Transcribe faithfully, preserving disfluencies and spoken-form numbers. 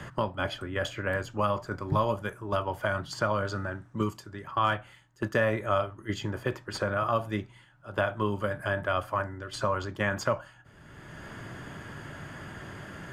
well, actually yesterday as well, to the low of the level found sellers, and then moved to the high today, uh, reaching the fifty percent of the uh, that move and, and uh, finding their sellers again. So